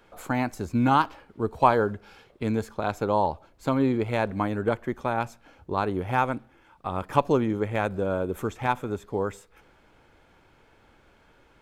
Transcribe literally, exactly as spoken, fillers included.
France is not required in this class at all. Some of you had my introductory class, a lot of you haven't. Uh, a couple of you have had the, the first half of this course.